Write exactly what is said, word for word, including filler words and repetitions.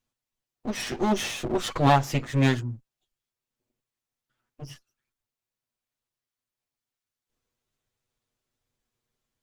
Os, os, os clássicos mesmo.